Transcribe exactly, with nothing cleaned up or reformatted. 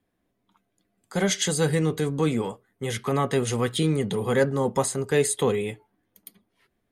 Краще загинути в бою, ніж конати в жватінні другорядного пасенка історії.